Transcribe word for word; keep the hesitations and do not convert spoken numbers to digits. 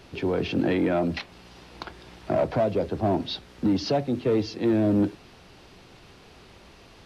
situation, a, um, a project of homes. The second case in